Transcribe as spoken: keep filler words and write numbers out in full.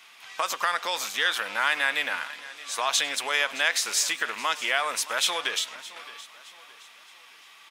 Puzzle Chronicles is yours for nine ninety-nine. Sloshing its way up next is Secret of Monkey Island Special Edition.